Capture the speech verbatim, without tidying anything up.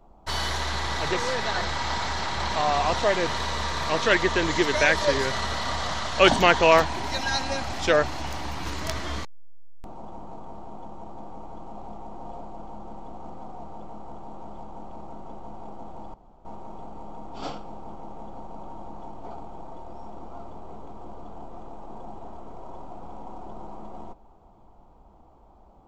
I guess uh, I'll try to I'll try to get them to give it back to you. Oh, it's my car. Sure.